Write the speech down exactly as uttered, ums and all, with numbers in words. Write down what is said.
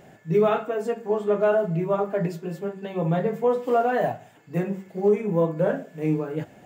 दीवार पे ऐसे फोर्स लगा रहा, दीवार का डिस्प्लेसमेंट नहीं हुआ, मैंने फोर्स तो लगाया, देन कोई वर्क डन नहीं हुआ।